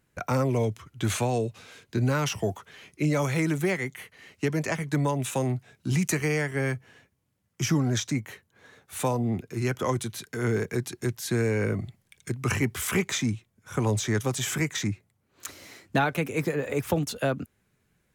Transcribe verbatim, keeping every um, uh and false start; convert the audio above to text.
De aanloop, de val, de naschok. In jouw hele werk, jij bent eigenlijk de man van literaire journalistiek. Van, je hebt ooit het, uh, het, het, uh, het begrip frictie gelanceerd. Wat is frictie? Nou, kijk, ik, ik vond... Uh...